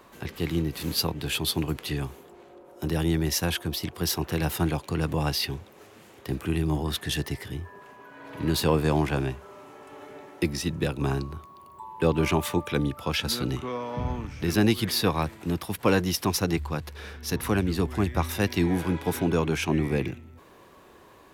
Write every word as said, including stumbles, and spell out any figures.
Alcaline est une sorte de chanson de rupture. Un dernier message comme s'il pressentait la fin de leur collaboration. T'aimes plus les mots roses que je t'écris. Ils ne se reverront jamais. Exit Bergman. L'heure de Jean Fauque, l'ami proche, a sonné. Les années qu'il se rate ne trouvent pas la distance adéquate. Cette fois, la mise au point est parfaite et ouvre une profondeur de champ nouvelle.